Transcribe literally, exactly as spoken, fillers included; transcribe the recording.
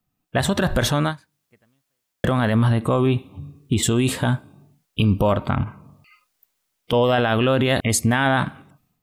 Las otras personas que también fallecieron además de Kobe y su hija importan. Toda la gloria es nada